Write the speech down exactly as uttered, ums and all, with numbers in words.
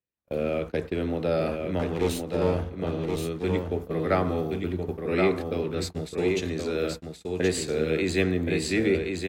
Kajti vemo, da imamo zelo veliko programov, veliko projektov, da smo soočeni z res izjemnimi izzivi.